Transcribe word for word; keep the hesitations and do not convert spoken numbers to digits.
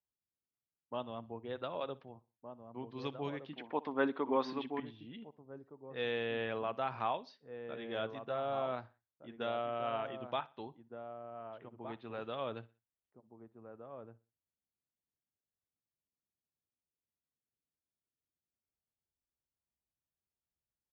Mano, o hambúrguer é da hora, pô. Mano, o Do- Dos hambúrguer é da hambúrguer hora, aqui de pô. Porto Velho que eu Do- Dos gosto de hambúrguer aqui de pedir Porto Velho que eu gosto de é pedir lá da House, tá é ligado? E lá da House, da tá e ligado? E da e do da Bartô. e da Acho que e o do hambúrguer de lá é Bartô. da hora. Que o hambúrguer de lá é da hora.